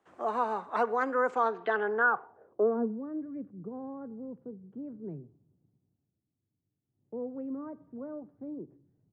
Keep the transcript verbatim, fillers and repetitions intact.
Oh, I wonder if I've done enough, or I wonder if God will forgive me. Or we might well think,